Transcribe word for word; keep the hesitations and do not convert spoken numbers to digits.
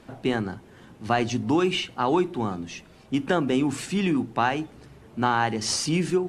A pena vai de dois a oito anos. E também o filho e o pai, na área civil,